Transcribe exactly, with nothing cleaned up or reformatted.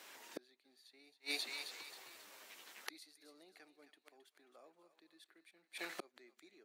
As you can see, this is the link I'm going to post below of the description of the video.